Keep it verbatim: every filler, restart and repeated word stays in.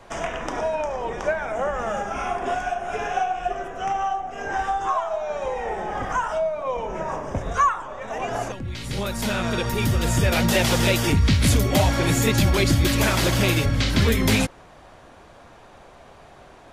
Oh, that hurt. One time for the people that said I'd never make it. Too often the situation gets complicated. Three reasons.